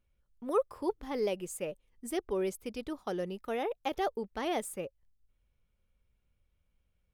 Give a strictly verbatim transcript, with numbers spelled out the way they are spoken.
মোৰ খুব ভাল লাগিছে যে পৰিস্থিতিটো সলনি কৰাৰ এটা উপায় আছে।